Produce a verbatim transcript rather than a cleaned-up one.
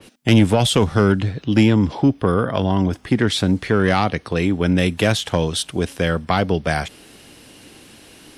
And you've also heard Liam Hooper along with Peterson periodically when they guest host with their Bible Bash.